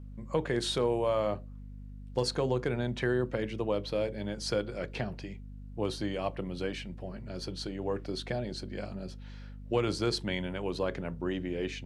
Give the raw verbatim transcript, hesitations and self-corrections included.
Okay, so uh, let's go look at an interior page of the website, and it said a county was the optimization point. And I said, so you worked this county? He said, yeah. And I said, what does this mean? And it was like an abbreviation.